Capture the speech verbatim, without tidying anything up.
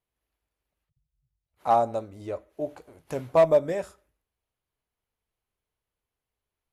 Ah non, mais il y a aucun... T'aimes pas ma mère?